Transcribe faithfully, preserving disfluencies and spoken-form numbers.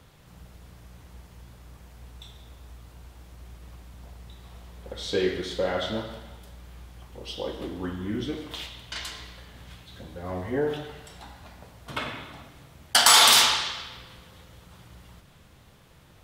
I saved this fastener. Most likely reuse it. Let's come down here.